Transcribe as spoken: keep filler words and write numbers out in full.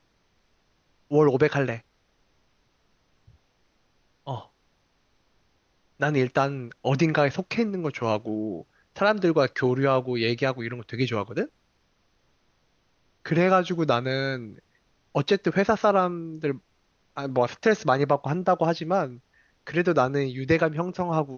월 오백 할래. 어. 나는 일단 어딘가에 속해 있는 걸 좋아하고, 사람들과 교류하고 얘기하고 이런 거 되게 좋아하거든? 그래가지고 나는 어쨌든 회사 사람들, 아, 뭐 스트레스 많이 받고 한다고 하지만, 그래도 나는 유대감 형성하고